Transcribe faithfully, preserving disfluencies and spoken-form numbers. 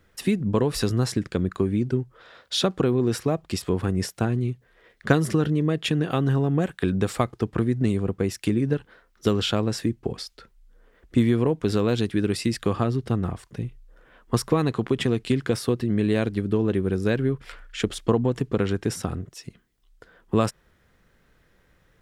Світ боровся з наслідками ковіду, США проявили слабкість в Афганістані, канцлер Німеччини Ангела Меркель, де-факто провідний європейський лідер, залишала свій пост. Пів Європи залежить від російського газу та нафти. Москва накопичила кілька сотень мільярдів доларів резервів, щоб спробувати пережити санкції. Власне,